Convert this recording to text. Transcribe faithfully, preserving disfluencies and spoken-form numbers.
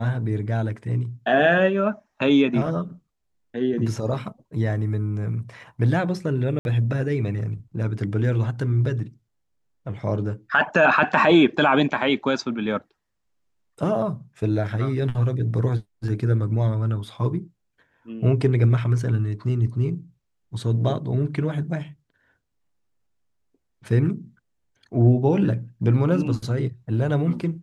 آه بيرجع لك تاني. ايوه هي دي. اه هي دي. بصراحة يعني من من اللعب اصلا اللي انا بحبها دايما، يعني لعبة البلياردو حتى من بدري الحوار ده. حتى حتى حقيقي بتلعب انت حقيقي كويس في البلياردو؟ اه اه في الحقيقة اه. يا نهار ابيض، بروح زي كده مجموعة وانا واصحابي، مم. وممكن نجمعها مثلا اتنين اتنين قصاد بعض، وممكن واحد واحد. فاهمني؟ وبقول لك بالمناسبة مم. صحيح اللي انا مم. ممكن